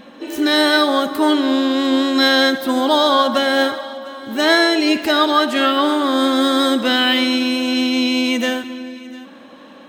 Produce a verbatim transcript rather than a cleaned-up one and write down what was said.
متنا وكنا ترابا ذلك رجع بعيد